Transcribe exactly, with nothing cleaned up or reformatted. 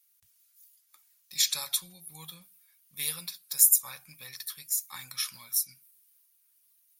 Die Statue wurde während des Zweiten Weltkriegs eingeschmolzen.